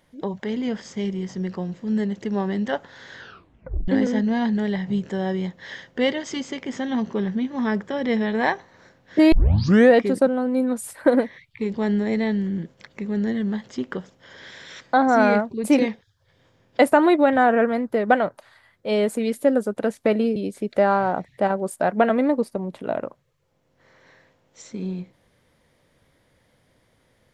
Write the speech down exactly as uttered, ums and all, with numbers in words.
O peli o serie, se me confunde en este momento. No, esas Ujú. nuevas no las vi todavía. Pero sí sé que son los, con los mismos actores, ¿verdad? Sí, de hecho Que, son los mismos. que cuando eran, que cuando eran más chicos. Sí, Ajá, sí, escuché. está muy buena realmente. Bueno, eh, si viste las otras pelis, sí te va, te va a gustar. Bueno, a mí me gustó mucho, la verdad. Sí.